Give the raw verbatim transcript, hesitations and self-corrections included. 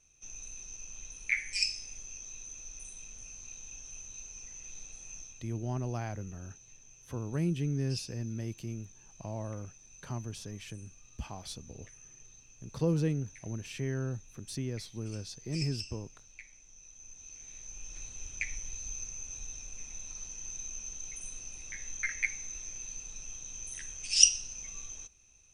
Do you want a Latimer for arranging this and making our conversation possible? In closing, I want to share from C S Lewis in his book,